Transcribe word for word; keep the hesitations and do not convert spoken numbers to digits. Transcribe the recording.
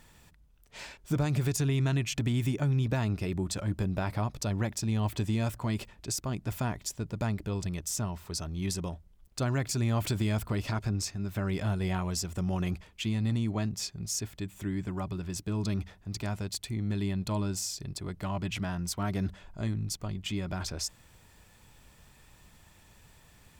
The Bank of Italy managed to be the only bank able to open back up directly after the earthquake, despite the fact that the bank building itself was unusable. Directly after the earthquake happened, in the very early hours of the morning, Giannini went and sifted through the rubble of his building and gathered two million dollars into a garbage man's wagon owned by Gia Battis.